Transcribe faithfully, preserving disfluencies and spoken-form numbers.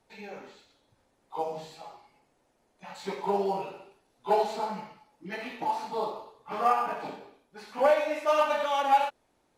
tears. Go, son. That's your goal. Go, son. Make it possible. Grab it. This crazy son of a God has